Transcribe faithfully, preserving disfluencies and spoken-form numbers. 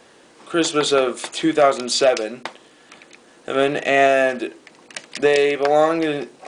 Christmas of two thousand seven, and they belong